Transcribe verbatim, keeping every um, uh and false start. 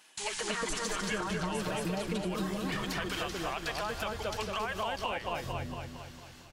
ใช้เป็นหลักฐานในการจับคนร้ายต่อไป